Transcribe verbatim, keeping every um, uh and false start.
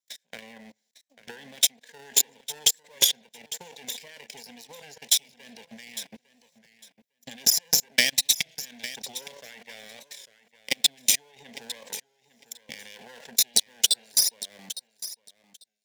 I am very much encouraged that the first question that they put in the catechism is, what is the chief end of man? And it says that man's chief end is to glorify God and to enjoy Him below. And it references verses um,